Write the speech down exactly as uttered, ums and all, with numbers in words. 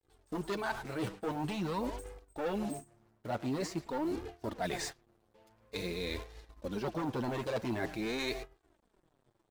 un tema respondido con rapidez y con fortaleza. Eh, cuando yo cuento en América Latina que